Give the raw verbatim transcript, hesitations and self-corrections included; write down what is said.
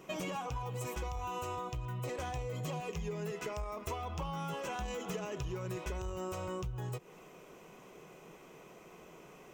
ella mopsika, era ella Gionica, papá era ella Gionica.